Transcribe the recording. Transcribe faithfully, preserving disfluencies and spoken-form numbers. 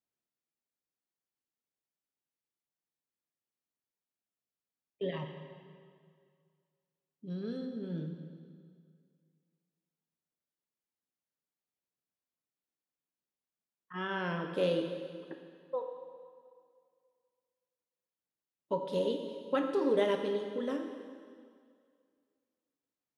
Claro. Mm. Ah, okey. ¿Cuánto Okey, ¿cuánto dura la película?